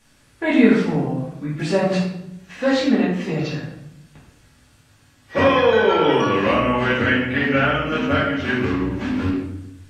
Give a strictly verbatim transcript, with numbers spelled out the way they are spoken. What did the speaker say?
Radio four, we present thirty minute theatre. Oh, the runaway train came down the track and she blew.